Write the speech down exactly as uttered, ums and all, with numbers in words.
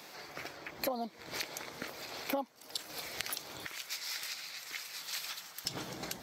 Come on then. Come on.